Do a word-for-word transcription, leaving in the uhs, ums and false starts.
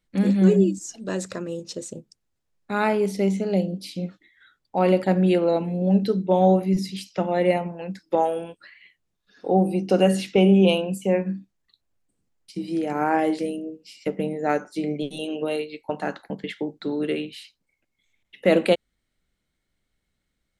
E foi Uhum. isso, basicamente, assim. Ai, isso é excelente. Olha, Camila, muito bom ouvir sua história, muito bom ouvir toda essa experiência de viagem, de aprendizado de línguas, de contato com outras culturas. Espero que